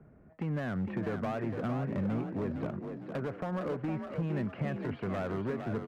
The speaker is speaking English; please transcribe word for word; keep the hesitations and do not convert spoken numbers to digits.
them to their body's own innate wisdom. As a former obese teen and cancer survivor, Rich is a